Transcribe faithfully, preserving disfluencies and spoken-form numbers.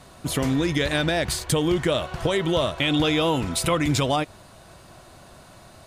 From Liga M X, Toluca, Puebla, and León starting July.